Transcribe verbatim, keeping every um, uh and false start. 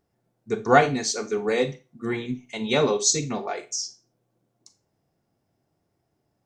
the brightness of the red, green, and yellow signal lights.